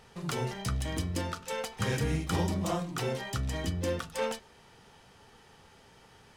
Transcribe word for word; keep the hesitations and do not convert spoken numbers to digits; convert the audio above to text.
Qué rico mambo.